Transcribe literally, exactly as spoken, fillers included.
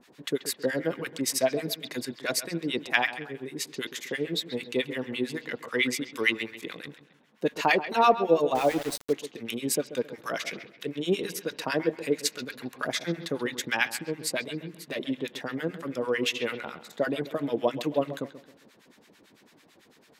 to experiment with these settings because adjusting the attack and release to extremes may give your music a crazy breathing feeling. The type knob will allow you to switch the knees of the compression. The knee is the time it takes for the compression to reach maximum settings that you determine from the ratio knob, starting from a one to one compression.